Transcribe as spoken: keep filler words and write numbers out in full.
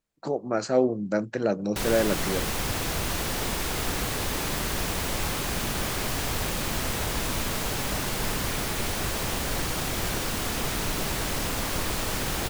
co- más abundante en la atmósfera de la Tierra.